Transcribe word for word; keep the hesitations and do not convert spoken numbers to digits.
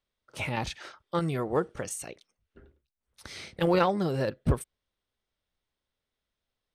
cache on your WordPress site. Now, we all know that